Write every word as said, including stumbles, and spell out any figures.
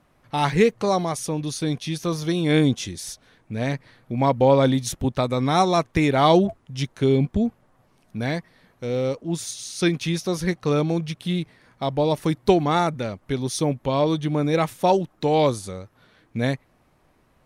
A reclamação dos santistas vem antes, né? Uma bola ali disputada na lateral de campo, né? Uh, os santistas reclamam de que a bola foi tomada pelo São Paulo de maneira faltosa, né?